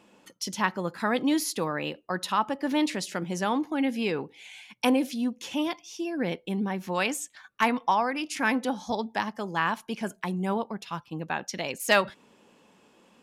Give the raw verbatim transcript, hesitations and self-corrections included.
to tackle a current news story or topic of interest from his own point of view. And if you can't hear it in my voice, I'm already trying to hold back a laugh because I know what we're talking about today. So